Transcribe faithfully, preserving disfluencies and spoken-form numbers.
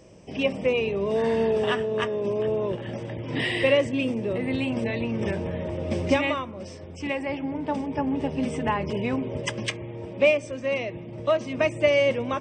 Qué feo. Oh. Pero é lindo. É lindo, é lindo. Te amamos. Te desejo muita, muita, muita felicidade, viu? Beijos, Hoje vai ser uma